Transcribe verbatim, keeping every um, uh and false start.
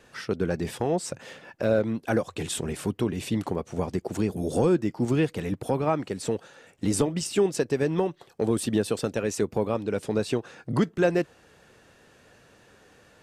de la Défense. Euh, alors, quelles sont les photos, les films qu'on va pouvoir découvrir ou redécouvrir? Quel est le programme? Quelles sont les ambitions de cet événement? On va aussi bien sûr s'intéresser au programme de la Fondation Good Planet.